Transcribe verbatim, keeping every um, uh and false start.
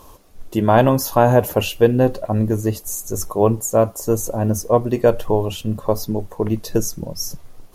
Die Meinungsfreiheit verschwindet angesichts des Grundsatzes eines obligatorischen Kosmopolitismus.